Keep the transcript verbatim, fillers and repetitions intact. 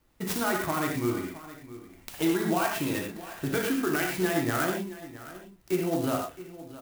It's an iconic movie. And rewatching it, especially for nineteen ninety-nine, it holds up.